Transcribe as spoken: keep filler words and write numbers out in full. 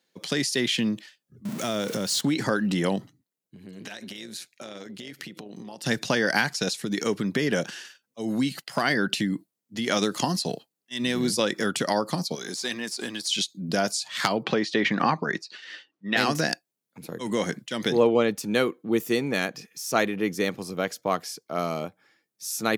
a PlayStation uh, a Sweetheart deal mm-hmm. that gave uh, gave people multiplayer access for the open beta a week prior to the other console. And it mm-hmm. was like, or to our console. It's, and it's, and it's just, that's how PlayStation operates. Now and, that, I'm sorry. Oh, go ahead. Jump in. Well, I wanted to note within that cited examples of Xbox uh, sniping